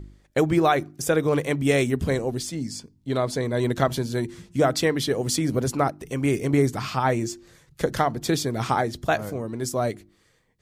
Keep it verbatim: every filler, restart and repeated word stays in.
It would be like, instead of going to N B A, you're playing overseas. You know what I'm saying? Now you're in the competition, you got a championship overseas, but it's not the N B A. N B A is the highest c- competition, the highest platform. Right. And it's like,